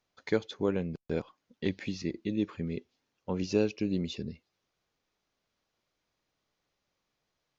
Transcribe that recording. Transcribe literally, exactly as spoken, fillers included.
Kurt Wallander, épuisé et déprimé, envisage de démissionner.